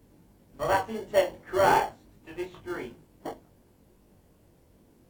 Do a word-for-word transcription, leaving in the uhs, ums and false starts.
For that intent Christ to this stream